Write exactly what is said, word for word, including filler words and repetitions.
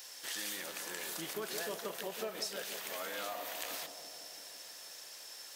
Činioci. I ko će to to popravi sve? Pa ja.